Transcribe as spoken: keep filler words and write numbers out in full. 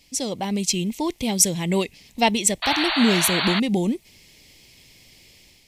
giờ ba mươi chín phút theo giờ Hà Nội và bị dập tắt lúc mười giờ bốn mươi bốn.